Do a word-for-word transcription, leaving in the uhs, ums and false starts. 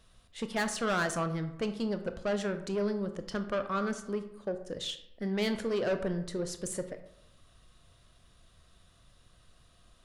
She cast her eyes on him, thinking of the pleasure of dealing with the temper honestly coltish and manfully open to a specific.